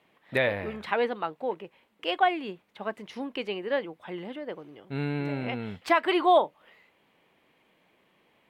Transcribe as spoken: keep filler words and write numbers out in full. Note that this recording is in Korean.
네. 요즘 자외선 많고 이게 깨 관리, 저 같은 주근 깨쟁이들은 요 관리를 해줘야 되거든요. 음. 네. 자, 그리고